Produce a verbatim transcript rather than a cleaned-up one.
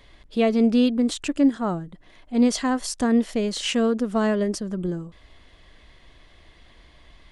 He had indeed been stricken hard, and his half-stunned face showed the violence of the blow.